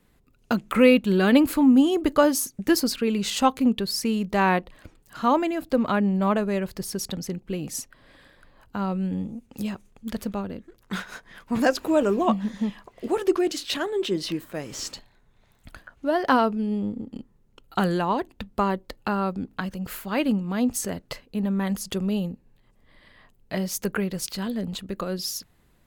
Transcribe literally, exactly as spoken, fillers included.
a great learning for me, because this was really shocking to see that how many of them are not aware of the systems in place. Um, yeah, that's about it. Well, that's quite a lot. What are the greatest challenges you've faced? Well, um, a lot, but um, I think fighting mindset in a man's domain is the greatest challenge, because